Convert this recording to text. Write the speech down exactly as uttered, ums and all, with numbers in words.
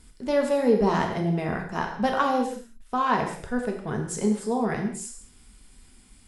They're very bad in America, but I've five perfect ones in Florence.